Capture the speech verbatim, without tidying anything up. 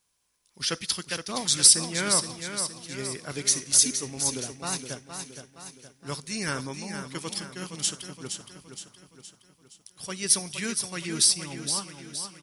Au chapitre quatorze, le Seigneur, qui est avec ses disciples au moment de la Pâque, leur dit à un moment que votre cœur ne se trouble pas. Croyez en Dieu, croyez aussi en moi.